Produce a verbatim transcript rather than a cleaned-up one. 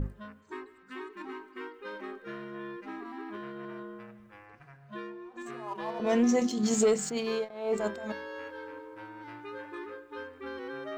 Assim, ó, não sei te dizer se é exatamente